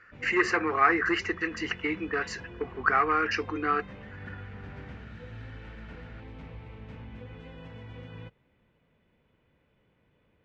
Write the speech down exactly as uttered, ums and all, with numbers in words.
Vier Samurai richteten sich gegen das Tokugawa-Shogunat.